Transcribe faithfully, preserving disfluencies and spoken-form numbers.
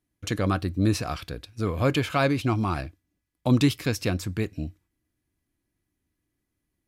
deutsche Grammatik missachtet. So, heute schreibe ich nochmal, um dich, Christian, zu bitten.